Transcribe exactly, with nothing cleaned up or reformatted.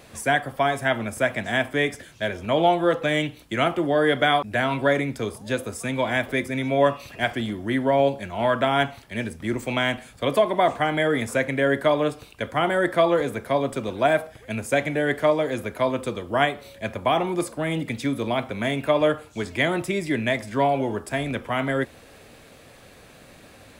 Sacrifice having a second affix. That is no longer a thing. You don't have to worry about downgrading to just a single affix anymore after you re-roll an R die, and it is beautiful, man. So let's talk about primary and secondary colors. The primary color is the color to the left, and the secondary color is the color to the right. At the bottom of the screen, you can choose to lock the main color, which guarantees your next draw will retain the primary.